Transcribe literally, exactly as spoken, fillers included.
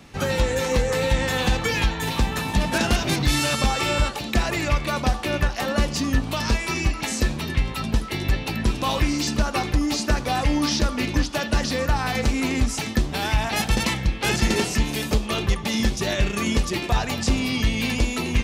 Baby, ela é menina baiana, carioca bacana, ela é demais. Paulista da pista, gaúcha, me gusta das Gerais. É, de Recife do Mangue Beach, é Rit, Parintins.